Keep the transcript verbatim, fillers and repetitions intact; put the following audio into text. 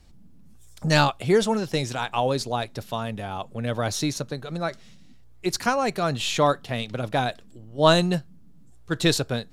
Now, here's one of the things that I always like to find out whenever I see something. I mean, like, it's kind of like on Shark Tank, but I've got one participant